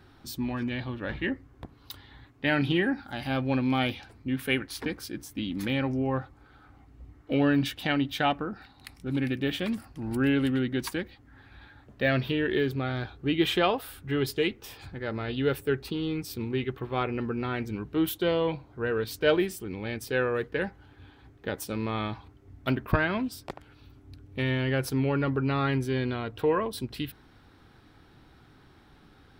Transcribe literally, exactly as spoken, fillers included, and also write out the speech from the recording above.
some more anejos right here. Down here, I have one of my new favorite sticks. It's the Man of War Orange County Chopper limited edition. Really, really good stick. Down here is my Liga shelf, Drew Estate. I got my U F thirteens, some Liga Privada number nines in Robusto, Herrera Estelis, and Lancero right there. Got some uh, Undercrowns, and I got some more number nines in uh, Toro, some T.